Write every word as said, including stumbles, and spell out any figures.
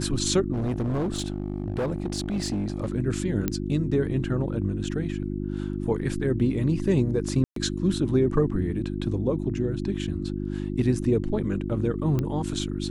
was certainly the most delicate species of interference in their internal administration. For if there be anything that seems exclusively appropriated to the local jurisdictions, it is the appointment of their own officers,